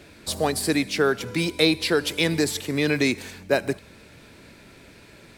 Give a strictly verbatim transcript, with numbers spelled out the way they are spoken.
Cross Point City Church be a church in this community that the